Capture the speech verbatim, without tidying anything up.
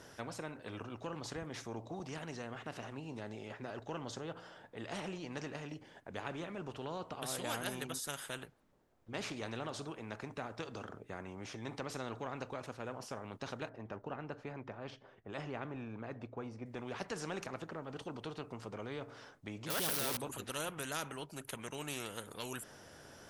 يعني مثلا ال- الكره المصريه مش في ركود، يعني زي ما احنا فاهمين. يعني احنا الكره المصريه، الاهلي، النادي الاهلي بيع- بيعمل بطولات آه، بس هو الاهلي يعني. بس يا خالد. ماشي، يعني اللي انا اقصده انك انت تقدر، يعني مش ان انت مثلا الكوره عندك واقفه فده مأثر على المنتخب، لا انت الكوره عندك فيها انتعاش. الاهلي عامل مأدي كويس جدا، وحتى الزمالك على فكره لما بيدخل بطوله الكونفدراليه بيجيب يا فيها باشا ده بطولات برضه. الكونفدرالية بيلعب القطن الكاميروني او